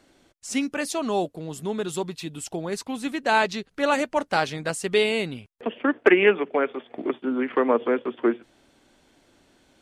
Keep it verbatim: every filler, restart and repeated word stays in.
se impressionou com os números obtidos com exclusividade pela reportagem da C B N. Estou surpreso com essas, essas informações, essas coisas.